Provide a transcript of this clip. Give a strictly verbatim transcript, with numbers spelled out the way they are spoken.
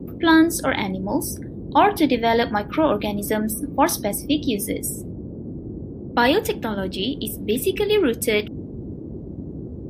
plants or animals, or to develop microorganisms for specific uses. Biotechnology is basically rooted